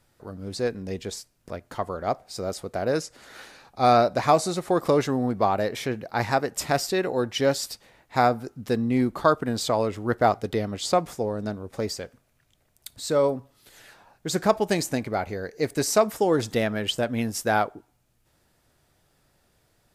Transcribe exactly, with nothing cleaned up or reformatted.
removes it and they just like cover it up. So that's what that is. Uh, the house is a foreclosure when we bought it. Should I have it tested or just have the new carpet installers rip out the damaged subfloor and then replace it? So there's a couple things to think about here. If the subfloor is damaged, that means that